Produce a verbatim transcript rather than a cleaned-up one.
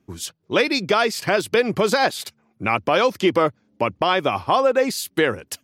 Lady Geist has been possessed, not by Oathkeeper, but by the holiday spirit.